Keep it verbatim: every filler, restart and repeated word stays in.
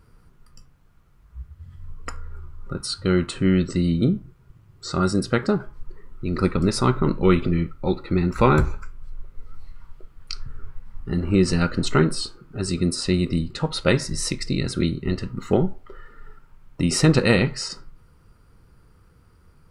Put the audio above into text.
Let's go to the size inspector. You can click on this icon, or you can do Alt Command five. And here's our constraints. As you can see, the top space is sixty as we entered before. The center X